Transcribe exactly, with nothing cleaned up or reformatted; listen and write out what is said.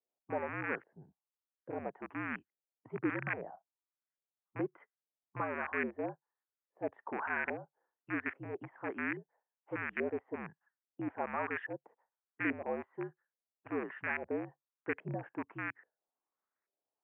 Melanie Wilson. Dramaturgie Sibylle Meyer. Mit Mayra Häuser, Satschko Harer, Josephine Israel, Henny Jörrissen, Eva Maurischat, Lynn Reusse, Joel Schnabel, Bettina Stucki